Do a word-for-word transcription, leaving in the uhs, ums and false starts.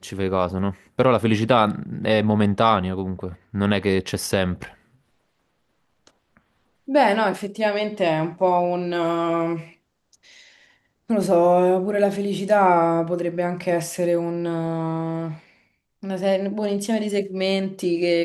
ci fai caso, no? Però la felicità è momentanea comunque, non è che c'è sempre. Beh, no, effettivamente è un po' un... eh, non lo so, pure la felicità potrebbe anche essere un, eh, una serie- un buon insieme di segmenti